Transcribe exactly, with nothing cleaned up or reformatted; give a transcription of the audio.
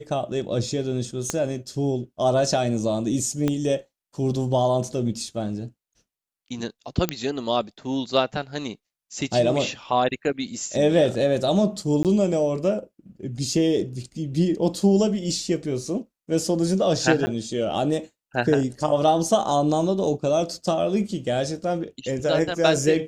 katlayıp aşıya dönüşmesi hani tool, araç aynı zamanda ismiyle kurduğu bağlantı da müthiş bence. Yine, a, tabii canım abi, Tool zaten hani Hayır ama seçilmiş harika bir isim evet ya. evet ama tool'un hani orada bir şey bir, bir- o tool'a bir iş yapıyorsun ve sonucunda aşıya dönüşüyor. Hani kavramsal anlamda da o kadar tutarlı ki gerçekten bir İşte zaten entelektüel bence zevk